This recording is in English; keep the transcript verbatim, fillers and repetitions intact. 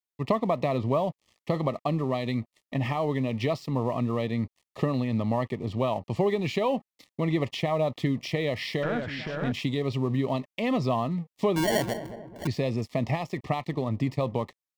We'll talk about that as well. Talk about underwriting and how we're going to adjust some of our underwriting currently in the market as well. Before we get into the show, I want to give a shout out to Chaya Sher, and she gave us a review on Amazon for the She says it's fantastic, practical, and detailed book